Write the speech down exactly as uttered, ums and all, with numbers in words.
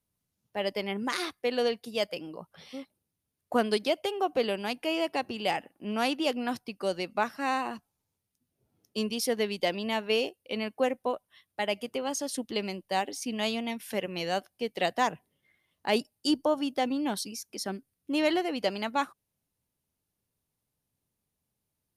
para tener más pelo del que ya tengo. Uh-huh. Cuando ya tengo pelo, no hay caída capilar, no hay diagnóstico de baja indicios de vitamina B en el cuerpo, ¿para qué te vas a suplementar si no hay una enfermedad que tratar? Hay hipovitaminosis, que son niveles de vitaminas bajos.